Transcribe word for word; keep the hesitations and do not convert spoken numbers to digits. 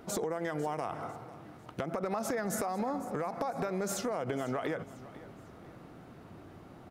seorang yang wara, dan pada masa yang sama rapat dan mesra dengan rakyat.